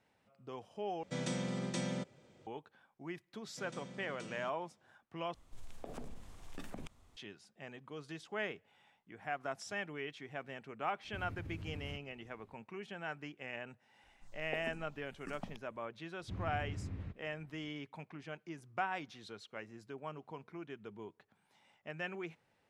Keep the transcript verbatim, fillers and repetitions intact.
the whole book with two sets of parallels plus and it goes this way. You have that sandwich, you have the introduction at the beginning, and you have a conclusion at the end. And the introduction is about Jesus Christ, and the conclusion is by Jesus Christ. He's the one who concluded the book. And then we